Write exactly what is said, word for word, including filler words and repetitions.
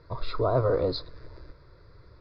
Or whatever it is.